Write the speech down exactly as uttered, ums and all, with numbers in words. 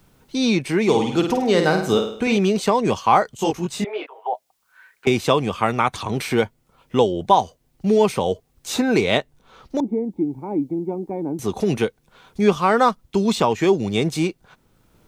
一直有一个中年男子对一名小女孩做出亲密动作，给小女孩拿糖吃，搂抱、摸手、亲脸。目前警察已经将该男子控制。女孩呢读小学五年级，